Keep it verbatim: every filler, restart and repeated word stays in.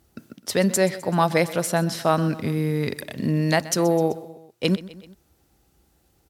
twintig komma vijf procent van uw netto inkomen